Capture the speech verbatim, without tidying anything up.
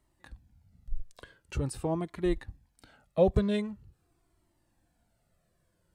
Transformer click, opening,